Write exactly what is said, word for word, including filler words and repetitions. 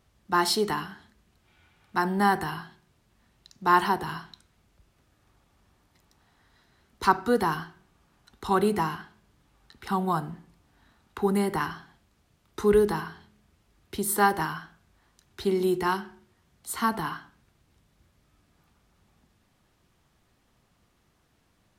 마시다, 만나다, 말하다. 바쁘다, 버리다, 병원, 보내다, 부르다, 비싸다, 빌리다, 사다.